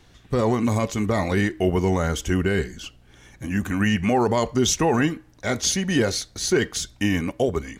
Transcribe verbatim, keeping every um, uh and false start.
fell in the Hudson Valley over the last two days. And you can read more about this story at C B S six in Albany.